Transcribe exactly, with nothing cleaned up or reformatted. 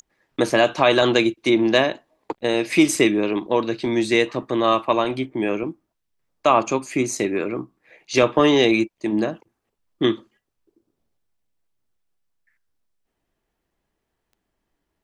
Mesela Tayland'a gittiğimde e, fil seviyorum. Oradaki müzeye, tapınağa falan gitmiyorum. Daha çok fil seviyorum. Japonya'ya gittiğimde hı,